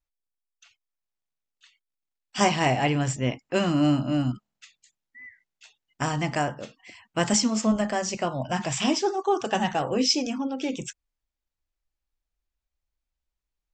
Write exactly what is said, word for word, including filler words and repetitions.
はいはい、ありますね。うんうんうん。あ、なんか、私もそんな感じかも。なんか最初の頃とかなんか美味しい日本のケーキ